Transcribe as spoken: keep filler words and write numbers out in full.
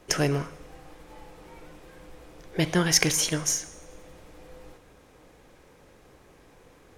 Toi et moi. Maintenant reste que le silence.